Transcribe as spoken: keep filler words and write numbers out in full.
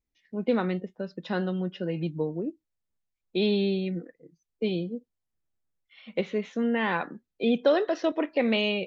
Últimamente he estado escuchando mucho David Bowie y sí, esa es una... Y todo empezó porque me,